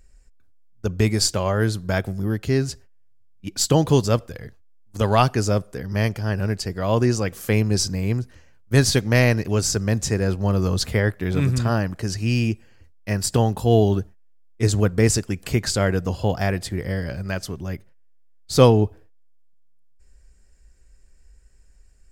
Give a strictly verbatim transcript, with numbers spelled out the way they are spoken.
the biggest stars back when we were kids, Stone Cold's up there. The Rock is up there. Mankind, Undertaker, all these like famous names. Vince McMahon was cemented as one of those characters of mm-hmm. the time because he and Stone Cold is what basically kickstarted the whole Attitude Era. And that's what like, so